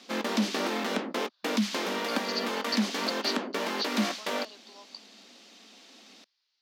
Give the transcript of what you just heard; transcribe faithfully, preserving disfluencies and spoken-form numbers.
Как сделать блок?